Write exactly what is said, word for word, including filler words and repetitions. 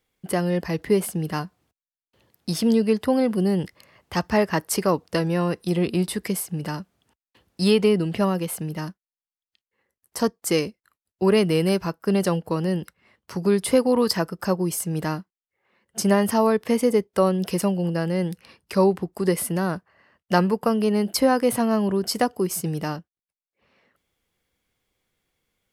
입장을 발표했습니다. 이십육 일 통일부는 답할 가치가 없다며 이를 일축했습니다. 이에 대해 논평하겠습니다. 첫째, 올해 내내 박근혜 정권은 북을 최고로 자극하고 있습니다. 지난 사월 폐쇄됐던 개성공단은 겨우 복구됐으나 남북관계는 최악의 상황으로 치닫고 있습니다.